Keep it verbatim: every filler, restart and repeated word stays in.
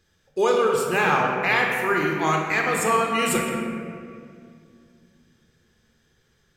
Oilers Now, ad-free on Amazon Music.